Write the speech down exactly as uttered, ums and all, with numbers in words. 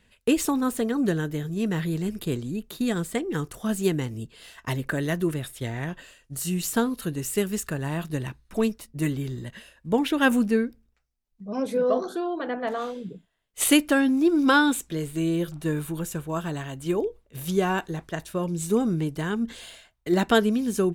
et son enseignante de l'an dernier, Marie-Hélène Kelly, qui enseigne en troisième année à l'école Ladauversière du Centre de service scolaire de la Pointe-de-l'Île. Bonjour à vous deux. Bonjour. Bonjour, Madame Lalande. C'est un immense plaisir de vous recevoir à la radio via la plateforme Zoom, mesdames. La pandémie nous a